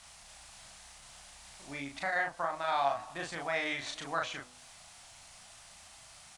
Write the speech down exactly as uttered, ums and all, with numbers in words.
We turn from our busy ways to worship